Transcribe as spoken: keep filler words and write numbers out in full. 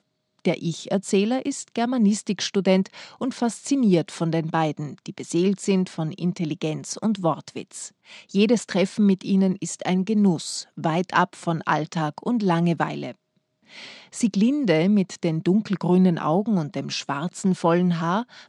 Der Ich-Erzähler ist Germanistikstudent und fasziniert von den beiden, die beseelt sind von Intelligenz und Wortwitz. Jedes Treffen mit ihnen ist ein Genuss, weit ab von Alltag und Langeweile. Sieglinde mit den dunkelgrünen Augen und dem schwarzen, vollen Haar